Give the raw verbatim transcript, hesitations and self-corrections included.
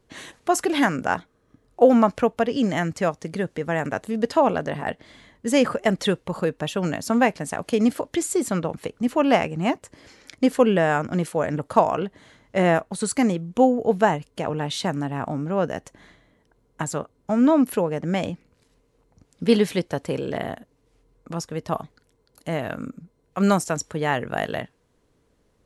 Vad skulle hända om man proppade in en teatergrupp i varenda? Att vi betalade det här. Vi säger en trupp på sju personer som verkligen säger okej, ni får precis som de fick. Ni får lägenhet, ni får lön och ni får en lokal. Eh, och så ska ni bo och verka och lära känna det här området. Alltså, om någon frågade mig, vill du flytta till, eh, vad ska vi ta? Eh, om någonstans på Järva eller